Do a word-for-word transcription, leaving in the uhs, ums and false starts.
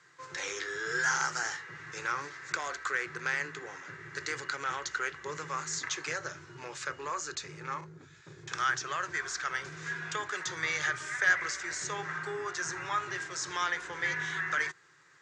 They love her, you know? God created the man, the woman. The devil come out to create both of us together. More fabulosity, you know? Tonight, a lot of people's coming, talking to me, have fabulous, feel so gorgeous and wonderful, smiling for me, but if